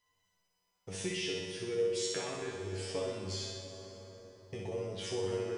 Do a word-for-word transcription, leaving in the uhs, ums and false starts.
officials who had absconded with funds. I think one was four hundred